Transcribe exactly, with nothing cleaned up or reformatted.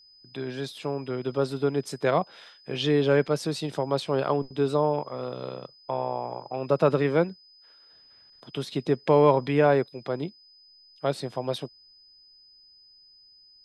de gestion de, de base de données, et cetera. J'ai, j'avais passé aussi une formation il y a un ou deux ans euh, en, en data-driven pour tout ce qui était Power B I et compagnie. Ouais, c'est une formation